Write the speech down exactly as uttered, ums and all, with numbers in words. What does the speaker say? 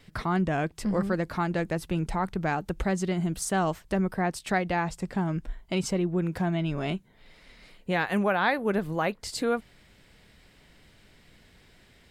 conduct mm-hmm. or for the conduct that's being talked about. The president himself, Democrats tried to ask to come, and he said he wouldn't come anyway. Yeah, and what I would have liked to have